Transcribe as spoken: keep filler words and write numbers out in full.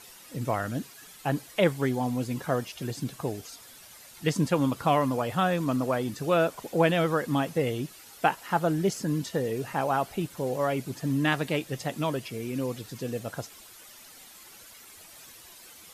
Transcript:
environment, and everyone was encouraged to listen to calls. Listen to them in the car on the way home, on the way into work, whenever it might be, but have a listen to how our people are able to navigate the technology in order to deliver customer